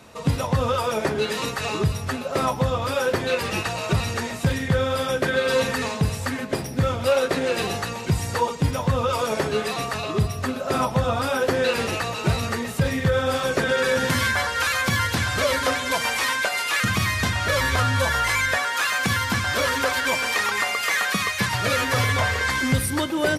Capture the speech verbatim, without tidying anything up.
نصمد